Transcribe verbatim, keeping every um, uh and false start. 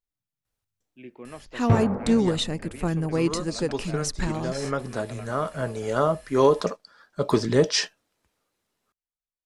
How I do wish I could find the way to the good king's palace.